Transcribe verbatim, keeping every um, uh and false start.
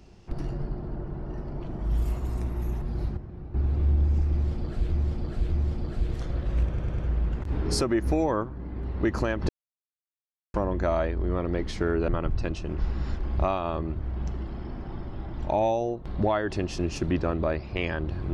So before we clamp down the frontal guy, we want to make sure the amount of tension. Um, all wire tension should be done by hand.